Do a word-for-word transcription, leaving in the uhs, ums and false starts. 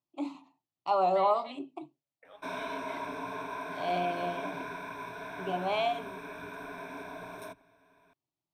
أو ماشي. عرابي. أوكي. آه، جماد.